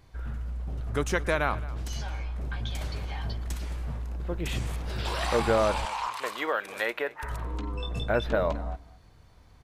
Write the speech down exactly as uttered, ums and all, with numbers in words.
Go check that out. Sorry, I can't do that. Fuck is she? Oh god. Man, you are naked as hell.